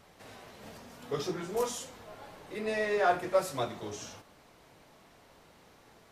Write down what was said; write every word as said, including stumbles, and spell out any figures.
Ο εξοπλισμός είναι αρκετά σημαντικός.